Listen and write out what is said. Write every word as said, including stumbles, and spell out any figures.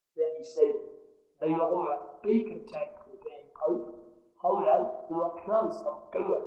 Then he said, "May Allah be content with being Pope. Hold out, you are close, I'm good."